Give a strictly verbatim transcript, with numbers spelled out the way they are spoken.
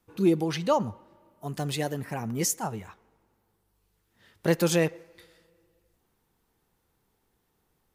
Tu je Boží dom. On tam žiaden chrám nestavia. Pretože